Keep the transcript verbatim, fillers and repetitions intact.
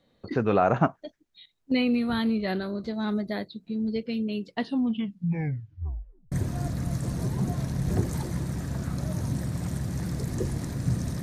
उससे दुलारा। नहीं नहीं, वहां नहीं जाना मुझे, वहां मैं जा चुकी हूँ, मुझे कहीं नहीं, अच्छा मुझे हम्म।